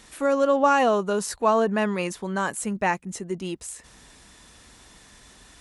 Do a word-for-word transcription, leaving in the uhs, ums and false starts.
For a little while, those squalid memories will not sink back into the deeps.